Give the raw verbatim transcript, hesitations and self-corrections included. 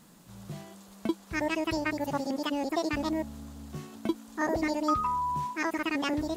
아우라는 살인과 비구스 거리 인기가 느리 소개비 담배무 어우리 마이름이 아오서 사람 나온 길을